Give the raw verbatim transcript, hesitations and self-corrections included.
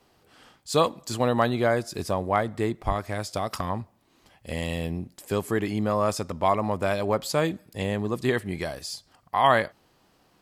So just want to remind you guys, it's on why date podcast dot com. And feel free to email us at the bottom of that website. And we'd love to hear from you guys. All right.